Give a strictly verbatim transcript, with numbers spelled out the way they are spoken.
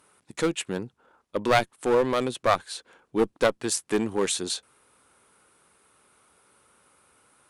The coachman, a black form on his box, whipped up his thin horses.